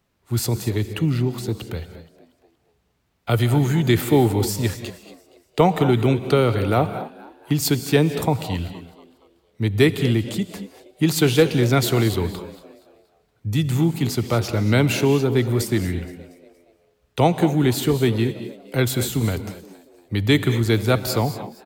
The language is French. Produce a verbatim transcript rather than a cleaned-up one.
vous sentirez toujours cette paix. Avez-vous vu des fauves au cirque? Tant que le dompteur est là, ils se tiennent tranquilles. Mais dès qu'il les quitte, ils se jettent les uns sur les autres. Dites-vous qu'il se passe la même chose avec vos cellules. Tant que vous les surveillez, elles se soumettent. Mais dès que vous êtes absent,